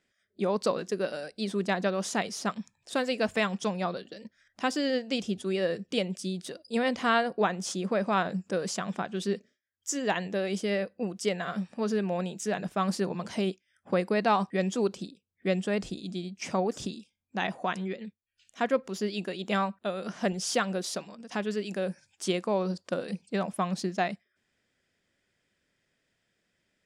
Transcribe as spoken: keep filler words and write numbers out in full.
游走的这个艺术家叫做塞尚，算是一个非常重要的人。他是立体主义的奠基者，因为他晚期绘画的想法就是自然的一些物件啊，或是模拟自然的方式，我们可以回归到圆柱体、圆锥体以及球体来还原。它就不是一个一定要呃很像个什么的，它就是一个结构的这种方式在。